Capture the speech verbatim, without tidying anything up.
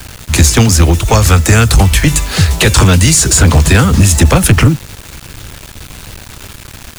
Question zéro trois vingt et un trente-huit quatre-vingt-dix cinquante et un. N'hésitez pas, faites-le.